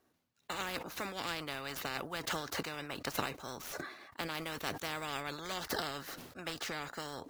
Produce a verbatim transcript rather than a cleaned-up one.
I, from what I know, is that we're told to go and make disciples. And I know that there are a lot of matriarchal